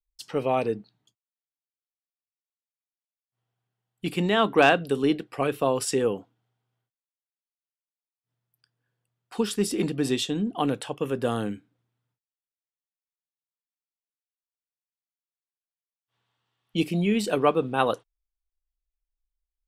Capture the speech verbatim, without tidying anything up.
is provided. You can now grab the lid profile seal. Push this into position on the top of a dome. You can use a rubber mallet